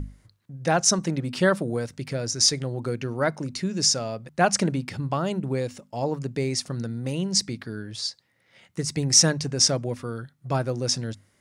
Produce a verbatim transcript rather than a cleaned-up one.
That's something to be careful with because the signal will go directly to the sub. That's going to be combined with all of the bass from the main speakers that's being sent to the subwoofer by the listeners.